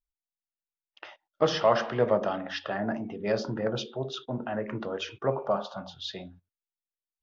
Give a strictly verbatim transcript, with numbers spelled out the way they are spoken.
Als Schauspieler war Daniel Steiner in diversen Werbespots und einigen deutschen Blockbustern zu sehen.